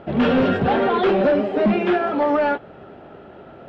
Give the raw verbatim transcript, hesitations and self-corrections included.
They say I'm around.